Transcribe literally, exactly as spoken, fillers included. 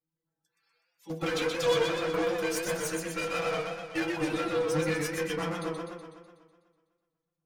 Fu precettore della protesta senza e quella cosa che scrivevano